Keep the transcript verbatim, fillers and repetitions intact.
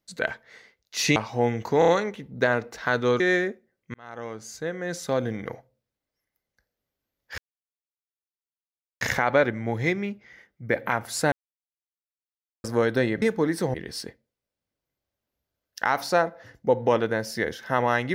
چین و هنگ کنگ در تدارک مراسم سال نو. خبر مهمی به افسر از واحدهای پلیس هنگ میرسه. افسر با بالادستیاش هماهنگی